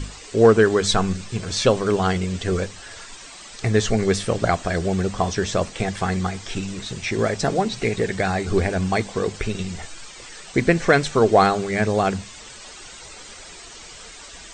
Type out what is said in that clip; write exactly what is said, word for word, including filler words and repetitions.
or there was some, you know, silver lining to it. And this one was filled out by a woman who calls herself Can't Find My Keys. And she writes, I once dated a guy who had a micro-peen. We'd been friends for a while, and we had a lot of